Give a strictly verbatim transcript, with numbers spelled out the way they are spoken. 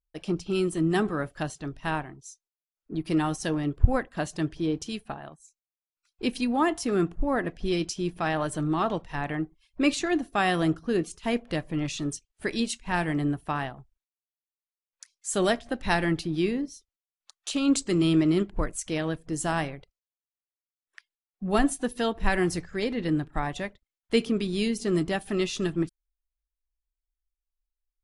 that contains a number of custom patterns. You can also import custom P A T files. If you want to import a P A T file as a model pattern, make sure the file includes type definitions for each pattern in the file. Select the pattern to use. Change the name and import scale if desired. Once the fill patterns are created in the project, they can be used in the definition of material